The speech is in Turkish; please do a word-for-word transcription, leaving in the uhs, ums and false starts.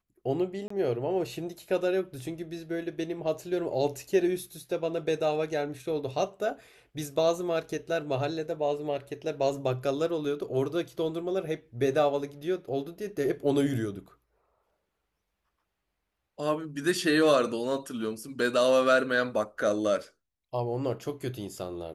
Onu bilmiyorum ama şimdiki kadar yoktu. Çünkü biz böyle benim hatırlıyorum altı kere üst üste bana bedava gelmişti oldu. Hatta biz bazı marketler mahallede bazı marketler bazı bakkallar oluyordu. Oradaki dondurmalar hep bedavalı gidiyor oldu diye de hep ona yürüyorduk. Abi bir de şey vardı, onu hatırlıyor musun? Bedava vermeyen bakkallar. Ama onlar çok kötü insanlar.